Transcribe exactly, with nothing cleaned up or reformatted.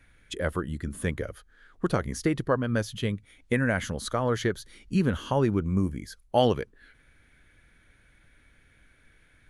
effort you can think of. We're talking State Department messaging, international scholarships, even Hollywood movies, all of it.